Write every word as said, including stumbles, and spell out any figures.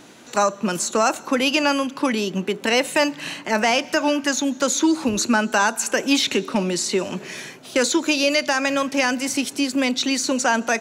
Trautmannsdorf, Kolleginnen und Kollegen, betreffend Erweiterung des Untersuchungsmandats der Ischgl-Kommission. Ich ersuche jene Damen und Herren, die sich diesem Entschließungsantrag